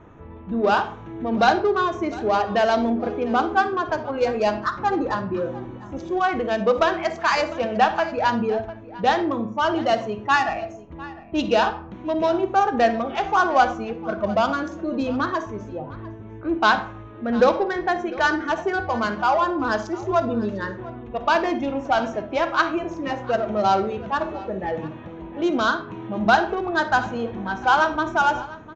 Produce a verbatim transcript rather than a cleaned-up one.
Dua, membantu mahasiswa dalam mempertimbangkan mata kuliah yang akan diambil sesuai dengan beban S K S yang dapat diambil dan memvalidasi K R S. Tiga, memonitor dan mengevaluasi perkembangan studi mahasiswa. Empat, mendokumentasikan hasil pemantauan mahasiswa bimbingan kepada jurusan setiap akhir semester melalui kartu kendali. Lima, membantu mengatasi masalah-masalah